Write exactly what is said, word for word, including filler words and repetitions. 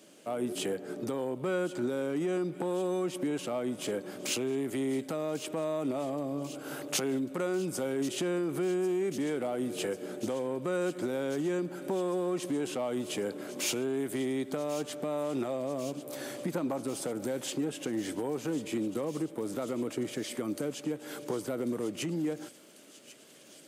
Pośpieszajcie, do Betlejem pośpieszajcie, przywitać Pana. Czym prędzej się wybierajcie, do Betlejem pośpieszajcie, przywitać Pana. Witam bardzo serdecznie, szczęść Boże, dzień dobry, pozdrawiam oczywiście świątecznie, pozdrawiam rodzinnie.